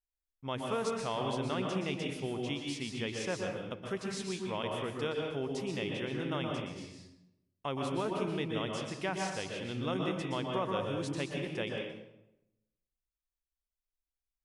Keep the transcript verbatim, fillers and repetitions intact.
My first car was a nineteen eighty-four Jeep C J seven, a pretty sweet ride for a dirt poor teenager in the nineties. I was working midnights at a gas station and loaned it to my brother who was taking a date.